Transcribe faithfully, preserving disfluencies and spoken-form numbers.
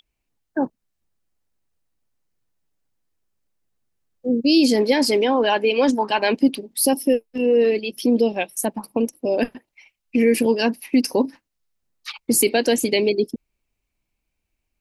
Oui, j'aime bien, j'aime bien regarder. Moi, je regarde un peu tout, sauf euh, les films d'horreur. Ça, par contre, euh, je, je regarde plus trop. Je sais pas toi si t'aimes bien les films.